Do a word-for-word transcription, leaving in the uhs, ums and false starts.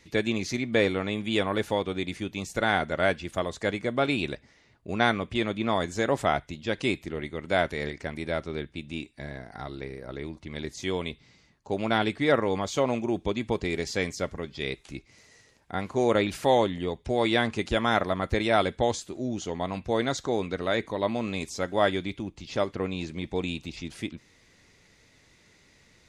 I cittadini si ribellano e inviano le foto dei rifiuti in strada, Raggi fa lo scaricabarile. Un anno pieno di no e zero fatti. Giachetti, lo ricordate, era il candidato del P D eh, alle, alle ultime elezioni comunali qui a Roma. Sono un gruppo di potere senza progetti. Ancora Il Foglio, puoi anche chiamarla materiale post uso ma non puoi nasconderla, ecco la monnezza, guaio di tutti i cialtronismi politici. Il fi-